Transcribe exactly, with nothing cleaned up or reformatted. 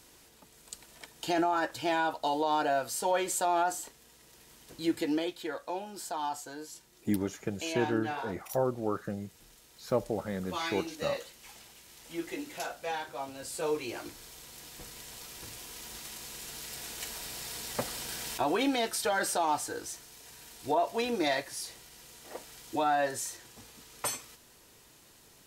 cannot have a lot of soy sauce. You can make your own sauces. He was considered and, uh, a hard-working, supple-handed shortstop. You can cut back on the sodium. Now we mixed our sauces. What we mixed was